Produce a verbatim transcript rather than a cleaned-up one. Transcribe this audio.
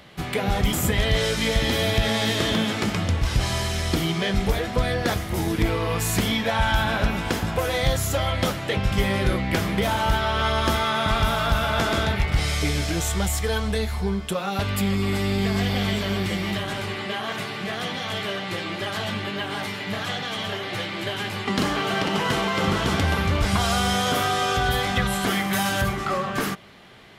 Acaricié bien y me envuelvo en la curiosidad, por eso no te quiero cambiar. El blues más grande junto a ti.